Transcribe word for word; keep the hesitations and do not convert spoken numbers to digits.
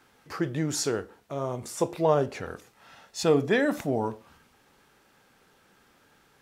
producer um, supply curve. So therefore,